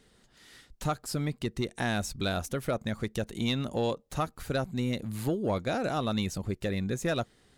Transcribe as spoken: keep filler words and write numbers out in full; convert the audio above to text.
Tack så mycket till Assblaster för att ni har skickat in, och tack för att ni vågar, alla ni som skickar in. Det är så jävla